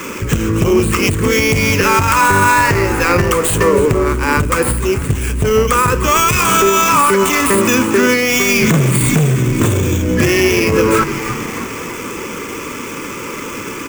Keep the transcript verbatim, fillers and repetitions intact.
Close these green eyes and watch over as I sleep through my darkest of dreams. Be the